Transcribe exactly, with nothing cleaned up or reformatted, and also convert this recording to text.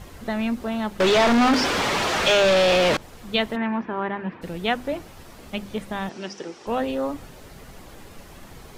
También pueden apoyarnos. Eh, ya tenemos ahora nuestro Yape. Aquí está nuestro código.